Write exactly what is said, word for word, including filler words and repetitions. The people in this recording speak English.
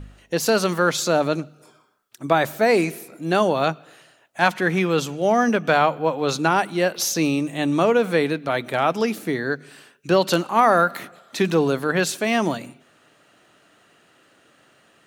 It says in verse seven, by faith, Noah, after he was warned about what was not yet seen and motivated by godly fear, built an ark to deliver his family.